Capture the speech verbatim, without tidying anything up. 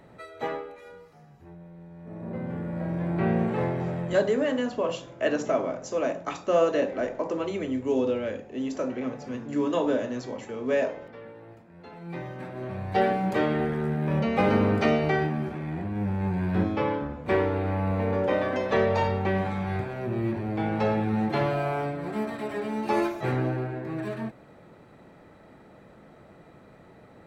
Yeah, they went and watch at the start what. So like after that, like ultimately when you grow older, right, and you start to become a man, you will not wear N S watch. You will wear.